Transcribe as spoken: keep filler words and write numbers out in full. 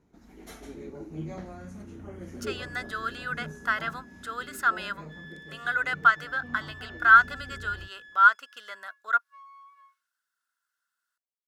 ചെയ്യുന്ന ജോലിയുടെ തരവും ജോലി സമയവും നിങ്ങളുടെ പതിവ് അല്ലെങ്കിൽ പ്രാഥമിക ജോലിയെ ബാധിക്കില്ലെന്ന് ഉറപ്പ്